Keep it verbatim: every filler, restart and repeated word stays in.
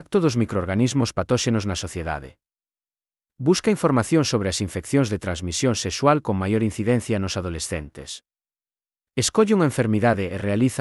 impacto dos microorganismos patóxenos na sociedade. Busca información sobre as infeccións de transmisión sexual con maior incidencia nos adolescentes. Escolle unha enfermidade e realiza